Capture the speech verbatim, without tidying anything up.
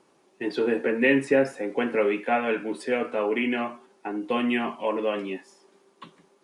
En sus dependencias se encuentra ubicado el Museo Taurino Antonio Ordóñez.